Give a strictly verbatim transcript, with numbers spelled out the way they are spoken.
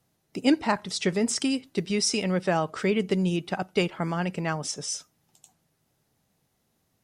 The impact of Stravinsky, Debussy and Ravel created the need to update harmonic analysis.